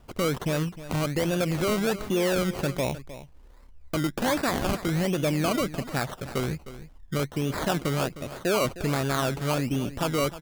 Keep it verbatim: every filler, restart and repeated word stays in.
Hey Kim, I have been an observer pure and simple, and because I apprehended another catastrophe, making something like the fourth to my knowledge run the public